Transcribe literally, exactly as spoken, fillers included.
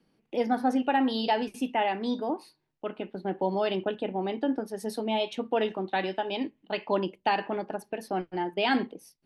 Es más fácil para mí ir a visitar amigos porque pues me puedo mover en cualquier momento, entonces eso me ha hecho, por el contrario, también reconectar con otras personas de antes.